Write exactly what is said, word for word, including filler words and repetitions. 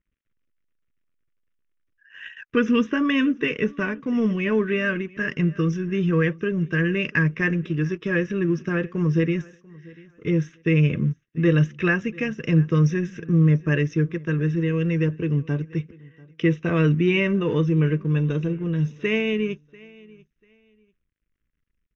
Pues justamente estaba como muy aburrida ahorita, entonces dije, voy a preguntarle a Karen, que yo sé que a veces le gusta ver como series, este, de las clásicas, entonces me pareció que tal vez sería buena idea preguntarte qué estabas viendo o si me recomendás alguna serie.